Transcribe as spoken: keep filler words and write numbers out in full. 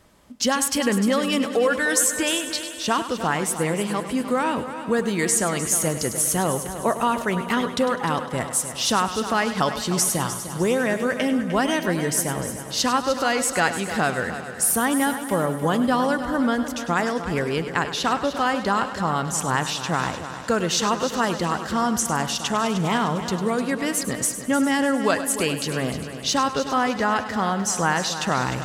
Just hit a million orders stage? Shopify's there to help you grow. Whether you're selling scented soap or offering outdoor outfits, Shopify helps you sell. Wherever and whatever you're selling, Shopify's got you covered. Sign up for a one dollar per month trial period at shopify.com slash try. Go to shopify.com slash try now to grow your business, no matter what stage you're in. Shopify.com slash try.